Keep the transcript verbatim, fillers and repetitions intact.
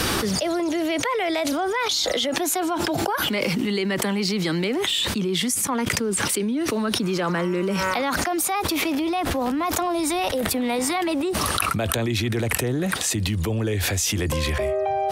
Et vous ne buvez pas le lait de vos vaches? Je peux savoir pourquoi? Mais le lait matin léger vient de mes vaches. Il est juste sans lactose. C'est mieux pour moi qui digère mal le lait. Alors comme ça, tu fais du lait pour matin léger et tu me l'as jamais dit. Matin léger de Lactel, c'est du bon lait facile à digérer.